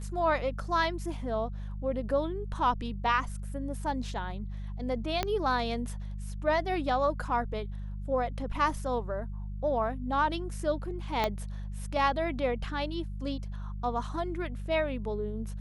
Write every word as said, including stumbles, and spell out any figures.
Once more it climbs a hill where the golden poppy basks in the sunshine, and the dandelions spread their yellow carpet for it to pass over, or nodding silken heads scatter their tiny fleet of a hundred fairy balloons